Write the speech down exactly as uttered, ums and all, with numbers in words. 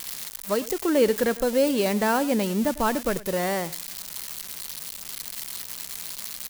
வயித்துக்குள்ள இருக்கிறப்பவே ஏண்டா என்னை இந்த பாடுபடுத்துற?